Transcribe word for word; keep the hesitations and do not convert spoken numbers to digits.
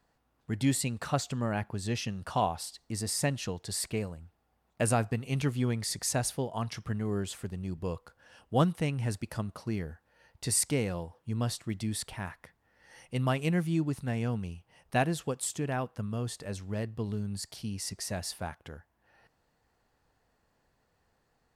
Reducing customer acquisition cost is essential to scaling. As I've been interviewing successful entrepreneurs for the new book, one thing has become clear. To scale, you must reduce C A C. In my interview with Naomi, that is what stood out the most as Red Balloon's key success factor.